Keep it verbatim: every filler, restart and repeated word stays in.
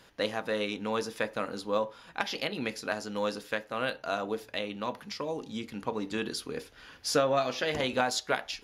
they have a noise effect on it as well. Actually, any mixer that has a noise effect on it uh, with a knob control, you can probably do this with. So uh, I'll show you how you guys scratch